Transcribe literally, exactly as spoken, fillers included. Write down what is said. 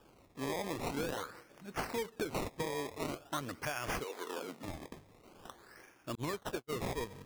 We're almost there. Let's focus though on the Passover right now. And let's, uh, for